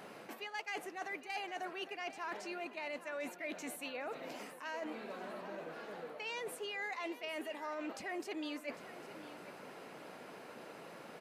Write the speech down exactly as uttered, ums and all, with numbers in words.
I feel like it's another day, another week, and I talk to you again. It's always great to see you. Um, fans here and fans at home turn to music